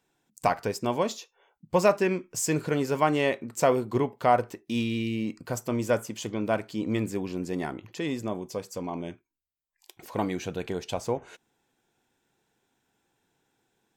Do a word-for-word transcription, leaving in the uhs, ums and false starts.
Tak, to jest nowość. Poza tym synchronizowanie całych grup kart i kustomizacji przeglądarki między urządzeniami. Czyli znowu coś, co mamy w Chromie już od jakiegoś czasu.